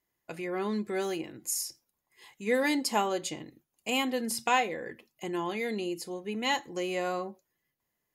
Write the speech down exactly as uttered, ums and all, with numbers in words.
of your own brilliance. You're intelligent and inspired, and all your needs will be met, Leo.